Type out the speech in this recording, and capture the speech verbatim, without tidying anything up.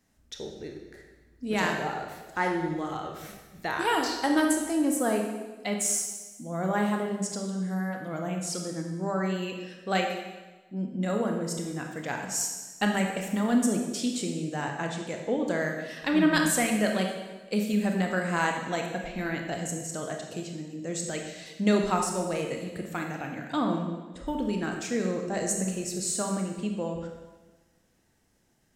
to Luke. Yeah. I love. I love that. Yeah, and that's the thing is, like, it's Lorelai had it instilled in her. Lorelai instilled it in Rory. Like, n- no one was doing that for Jess. And, like, if no one's, like, teaching you that as you get older, I mean, mm-hmm. I'm not saying that, like, if you have never had, like, a parent that has instilled education in you, there's, like, no possible way that you could find that on your own. Totally not true. That is the case with so many people.